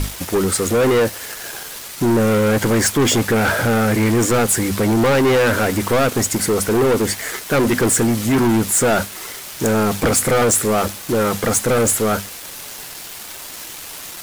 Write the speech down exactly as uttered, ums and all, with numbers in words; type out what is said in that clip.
полю сознания, этого источника реализации, понимания, адекватности, всего остального. То есть там, где консолидируется пространство, пространство